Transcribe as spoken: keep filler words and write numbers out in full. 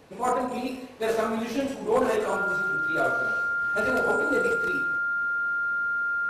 Importantly, there are some musicians who don't like composition with three outcomes. And they go, how can they make three?